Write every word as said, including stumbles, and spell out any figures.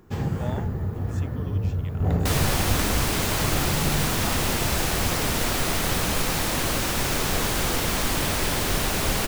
con psicologia.